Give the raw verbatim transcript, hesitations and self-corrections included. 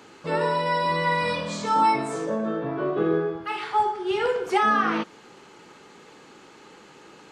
Die, shorts. I hope you die.